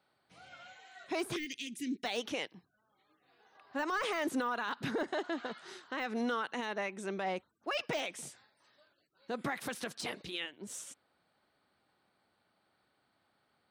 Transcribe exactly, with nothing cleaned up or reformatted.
Who's had eggs and bacon? My hand's not up. I have not had eggs and bacon. Weet-Bix, the breakfast of champions.